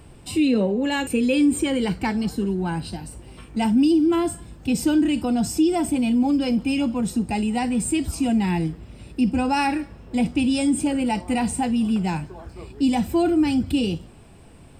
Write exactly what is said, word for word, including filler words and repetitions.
Una excelencia de las carnes uruguayas, las mismas que son reconocidas en el mundo entero por su calidad excepcional, y probar la experiencia de la trazabilidad y la forma en que